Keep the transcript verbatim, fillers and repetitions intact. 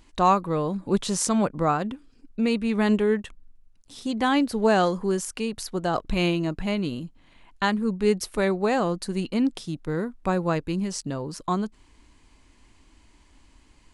Doggerel, which is somewhat broad, may be rendered, "He dines well who escapes without paying a penny, and who bids farewell to the innkeeper by wiping his nose on the